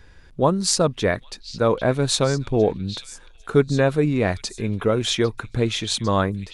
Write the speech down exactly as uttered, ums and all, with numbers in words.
One subject, though ever so important, could never yet engross your capacious mind.